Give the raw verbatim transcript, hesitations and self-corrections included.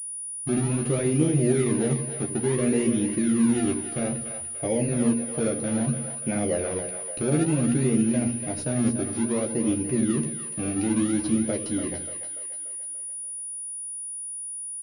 Buli muntu alina omuweebwa okubeera n'ebintu bibye yekka awamu n'okukolagana n'abalala. Tewali muntu yenna asaanye kuggyibwako ebintu bye mu ngeri y'ekimpatiira.